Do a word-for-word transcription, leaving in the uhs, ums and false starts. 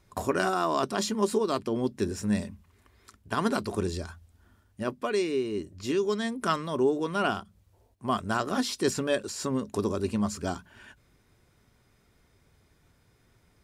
これは私もそうだと思ってですね、ダメだとこれじゃ。やっぱりじゅうごねんかんの老後なら、まあ流して住め、住むことができますが、